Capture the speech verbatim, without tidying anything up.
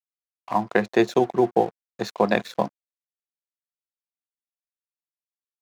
aunque este subgrupo es conexo.